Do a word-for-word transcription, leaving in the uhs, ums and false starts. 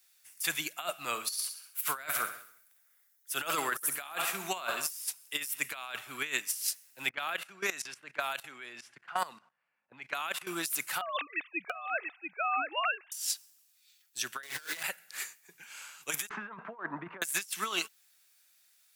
to the utmost forever. So in other words, the God who was is the God who is. And the God who is is the God who is to come. And the God who is to come is the God, is the God was. Does your brain hurt yet? Like, this is important because this really,